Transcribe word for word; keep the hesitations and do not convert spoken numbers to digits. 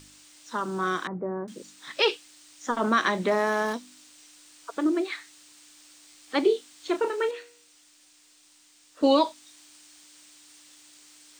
sama ada eh sama ada apa namanya tadi siapa namanya Hulk